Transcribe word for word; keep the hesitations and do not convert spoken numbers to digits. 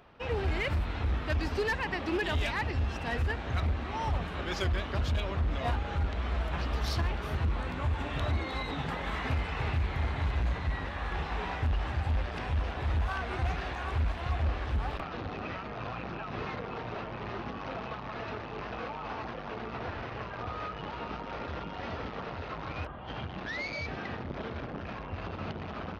Wenn du hilfst, dann bist du nachher der Dumme, der auf der Erde liegt, weißt du? Ja. Oh. Dann bist du ganz schnell unten. Ja. Ach du Scheiße.